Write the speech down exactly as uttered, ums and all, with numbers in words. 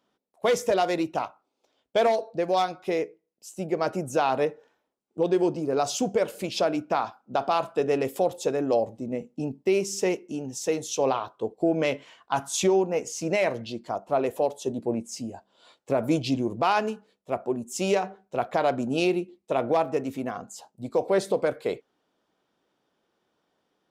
Questa è la verità. Però devo anche stigmatizzare, lo devo dire, la superficialità da parte delle forze dell'ordine, intese in senso lato, come azione sinergica tra le forze di polizia, tra vigili urbani, tra polizia, tra carabinieri, tra guardia di finanza. Dico questo perché